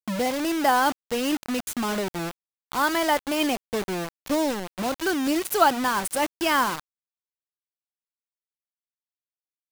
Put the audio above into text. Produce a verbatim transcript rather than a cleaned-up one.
ಬೆರಳಿಂದ paint mix ಮಾಡೋದು, ಆಮೇಲೆ ಅದ್ನೇ ನೆಕ್ಕೋದು. ಥೂ, ಮೊದ್ಲು ನಿಲ್ಸು ಅದ್ನ, ಅಸಹ್ಯ!